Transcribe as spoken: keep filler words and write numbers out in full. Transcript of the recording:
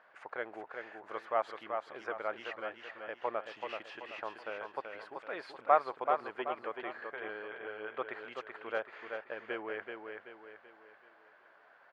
w okręgu wrocławskim zebraliśmy ponad trzydzieści trzy tysiące podpisów. To jest bardzo podobny wynik do tych, do tych liczb, które były